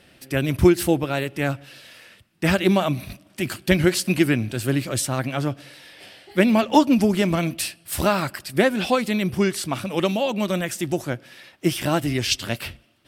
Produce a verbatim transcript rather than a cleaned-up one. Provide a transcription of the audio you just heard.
der einen Impuls vorbereitet, der, der hat immer am, den, den höchsten Gewinn, das will ich euch sagen. Also wenn mal irgendwo jemand fragt, wer will heute einen Impuls machen oder morgen oder nächste Woche, ich rate dir Streck.